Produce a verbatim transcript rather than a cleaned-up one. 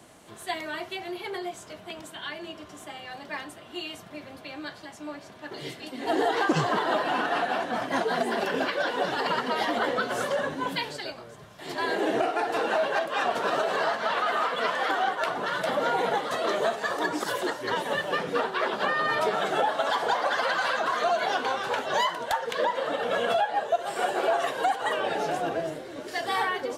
So I've given him a list of things that I needed to say on the grounds that he is proven to be a much less moist public speaker. Sexually moist. Um, but there are just